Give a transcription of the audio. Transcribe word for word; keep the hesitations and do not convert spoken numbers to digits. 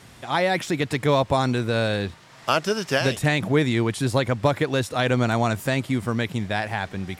I actually get to go up onto the onto the tank. the tank with you, which is like a bucket list item, and I want to thank you for making that happen because